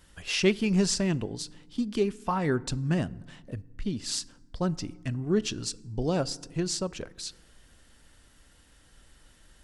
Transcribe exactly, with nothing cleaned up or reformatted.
By shaking his sandals, he gave fire to men, and peace, plenty, and riches blessed his subjects.